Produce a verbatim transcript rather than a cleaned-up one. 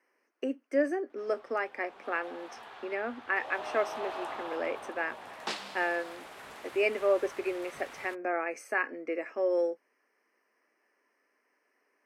it doesn't look like I planned, you know. I, I'm sure some of you can relate to that. Um, at the end of August, beginning of September, I sat and did a whole